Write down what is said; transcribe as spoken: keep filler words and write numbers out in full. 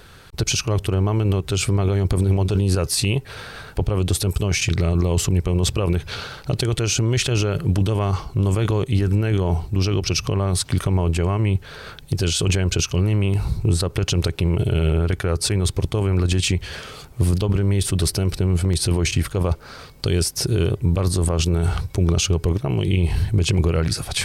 Te przedszkola, które mamy, no też wymagają pewnych modernizacji, poprawy dostępności dla, dla osób niepełnosprawnych. Dlatego też myślę, że budowa nowego, jednego dużego przedszkola z kilkoma oddziałami i też z oddziałami przedszkolnymi, z zapleczem takim rekreacyjno-sportowym dla dzieci w dobrym miejscu, dostępnym w miejscowości Iwkawa, to jest bardzo ważny punkt naszego programu i będziemy go realizować.